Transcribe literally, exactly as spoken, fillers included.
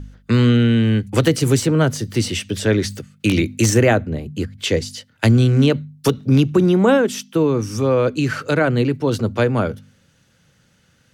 м- вот эти восемнадцать тысяч специалистов, или изрядная их часть, они не, вот не понимают, что в их рано или поздно поймают?